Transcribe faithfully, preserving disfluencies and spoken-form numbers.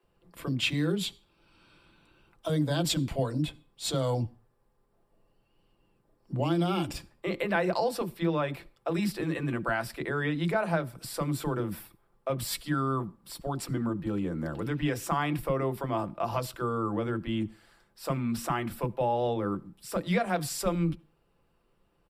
from Cheers. I think that's important. So why not? And, and I also feel like, at least in, in the Nebraska area, you got to have some sort of obscure sports memorabilia in there, whether it be a signed photo from a, a Husker or whether it be some signed football or so, you got to have some